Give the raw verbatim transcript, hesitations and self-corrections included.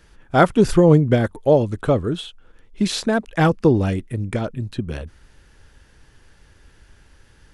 After throwing back all the covers, he snapped out the light and got into bed.